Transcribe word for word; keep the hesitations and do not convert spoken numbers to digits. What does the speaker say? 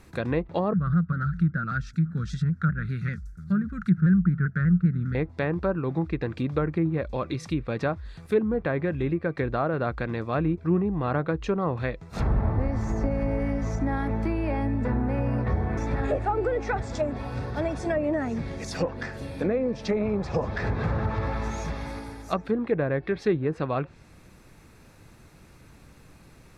करने और वहां पनाह की तलाश की कोशिशें कर रहे हैं। हॉलीवुड की फिल्म पीटर पैन के रीमेक पैन पर लोगों की तनकीद बढ़ गई है और इसकी वजह फिल्म में टाइगर लिली का किरदार अदा करने वाली रूनी मारा का चुनाव है। If I'm going to trust you, I need to know your name. It's Hook. The name's James Hook. अब फिल्म के डायरेक्टर से ये सवाल